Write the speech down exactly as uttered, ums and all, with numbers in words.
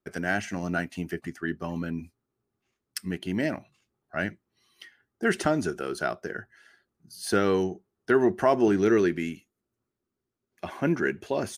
at the National in nineteen fifty-three Bowman Mickey Mantle, right? There's tons of those out there. So there will probably literally be a hundred plus